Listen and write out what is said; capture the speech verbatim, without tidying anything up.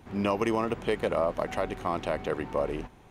Nobody wanted to pick it up. I tried to contact everybody.